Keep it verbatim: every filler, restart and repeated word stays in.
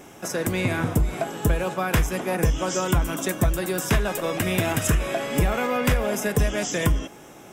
Ser mía, pero parece que recordó la noche cuando yo se lo comía. Y ahora volvió ese T B T.